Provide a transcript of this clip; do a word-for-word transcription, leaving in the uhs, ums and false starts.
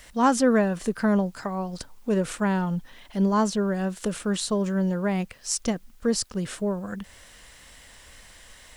"Lazarev," the colonel called with a frown, and Lazarev, the first soldier in the rank, stepped briskly forward.